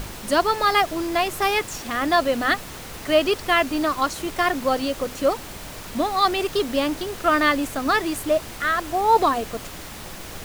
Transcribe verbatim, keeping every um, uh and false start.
जब मलाई उन्नाइस सय छ्यानब्बेमा क्रेडिट कार्ड दिन अस्वीकार गरिएको थियो, म अमेरिकी ब्याङ्किङ प्रणालीसँग रिसले आगो भएको थिएँ।